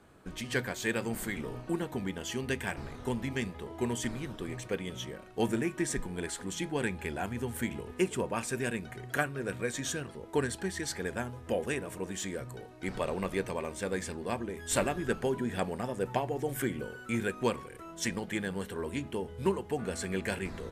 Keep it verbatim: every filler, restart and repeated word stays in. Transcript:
Salchicha casera Don Filo, una combinación de carne, condimento, conocimiento y experiencia. O deleítese con el exclusivo arenque Lami Don Filo, hecho a base de arenque, carne de res y cerdo, con especias que le dan poder afrodisíaco. Y para una dieta balanceada y saludable, salami de pollo y jamonada de pavo Don Filo. Y recuerde, si no tiene nuestro loguito, no lo pongas en el carrito.